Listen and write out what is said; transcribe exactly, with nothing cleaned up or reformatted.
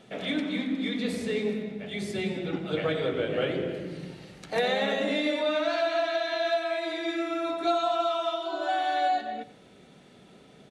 You, you, you just sing, you sing the, the regular bit, ready? Anywhere you go, let